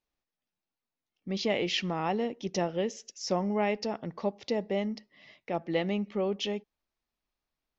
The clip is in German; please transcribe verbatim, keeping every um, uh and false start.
Michael Schmale, Gitarrist, Songwriter und Kopf der Band, gab Lemming Project